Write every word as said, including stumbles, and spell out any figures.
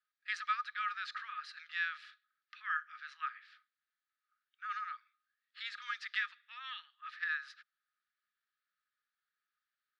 He's about to go to this cross and give part of his life. No, no, no. He's going to give all of his